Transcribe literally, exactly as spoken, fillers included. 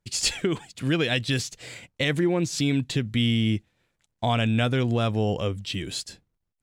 Really, I just, everyone seemed to be on another level of juiced.